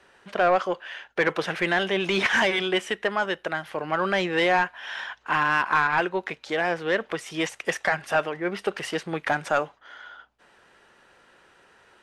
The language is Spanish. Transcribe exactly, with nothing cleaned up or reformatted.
trabajo, pero pues al final del día el ese tema de transformar una idea a, a algo que quieras ver, pues sí es, es cansado. Yo he visto que sí es muy cansado.